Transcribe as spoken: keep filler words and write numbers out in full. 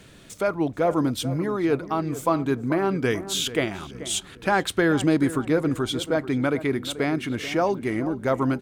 Federal government's myriad unfunded mandates scams. Taxpayers may be forgiven for suspecting Medicaid expansion a shell game or government